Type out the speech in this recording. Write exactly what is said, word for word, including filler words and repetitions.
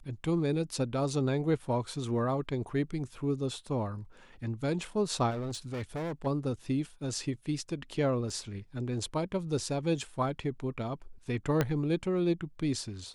In two minutes, a dozen angry foxes were out and creeping through the storm. In vengeful silence, they fell upon the thief as he feasted carelessly, and in spite of the savage fight he put up, they tore him literally to pieces.